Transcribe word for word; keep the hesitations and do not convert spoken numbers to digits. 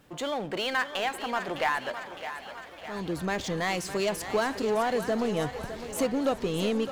De Londrina, esta madrugada. Um dos marginais foi às quatro horas da manhã. Segundo a P M,